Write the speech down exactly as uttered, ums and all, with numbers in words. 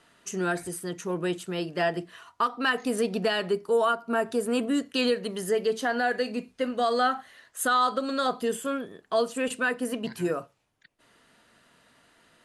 Üniversitesi'ne çorba içmeye giderdik. Ak Merkez'e giderdik. O Ak Merkez ne büyük gelirdi bize. Geçenlerde gittim valla, sağ adımını atıyorsun alışveriş merkezi bitiyor.